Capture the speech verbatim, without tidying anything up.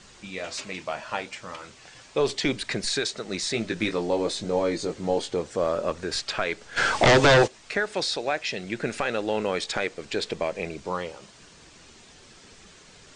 B S made by Hytron. Those tubes consistently seem to be the lowest noise of most of, uh, of this type. Although, careful selection, you can find a low noise type of just about any brand.